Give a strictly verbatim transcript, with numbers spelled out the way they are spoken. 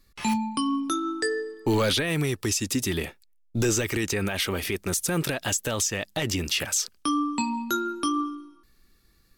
Уважаемые посетители, до закрытия нашего фитнес-центра остался один час.